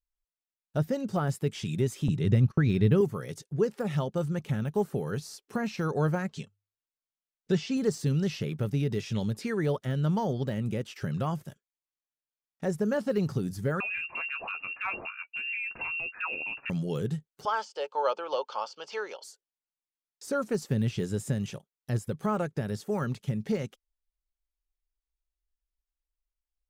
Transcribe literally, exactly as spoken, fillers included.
A thin plastic sheet is heated and created over it with the help of mechanical force, pressure, or vacuum. The sheet assumes the shape of the additional material and the mold and gets trimmed off them. As the method includes various from wood, plastic, or other low-cost materials. Surface finish is essential, as the product that is formed can pick